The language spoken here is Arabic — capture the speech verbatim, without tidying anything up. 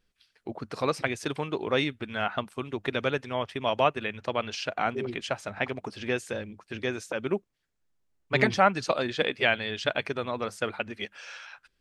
وكنت خلاص حجزت لي فندق قريب، ان حم- فندق كده بلدي نقعد فيه مع بعض، لان طبعا الشقه عندي ما مم. كانتش احسن حاجه، ما كنتش جاهز ما كنتش جاهز استقبله. ما كانش مم. عندي شقه شقة- يعني شقه كده انا اقدر استقبل حد فيها.